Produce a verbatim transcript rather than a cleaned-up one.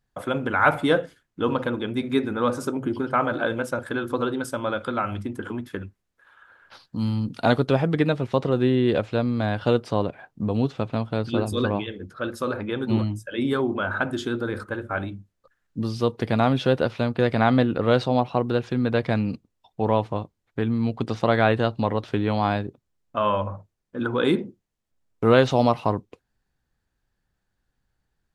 افلام بالعافيه اللي هم كانوا جامدين جدا، اللي هو اساسا ممكن يكون اتعمل مثلا خلال الفتره دي مثلا ما لا يقل عن مئتين تلتمية فيلم. مم. انا كنت بحب جدا في الفتره دي افلام خالد صالح، بموت في افلام خالد خالد صالح صالح بصراحه. جامد، خالد صالح جامد امم وعسليه وما حدش يقدر يختلف عليه. بالظبط، كان عامل شويه افلام كده، كان عامل الرئيس عمر حرب، ده الفيلم ده كان خرافه، فيلم ممكن تتفرج عليه ثلاث مرات في اليوم عادي. اه اللي هو ايه؟ الرئيس عمر حرب.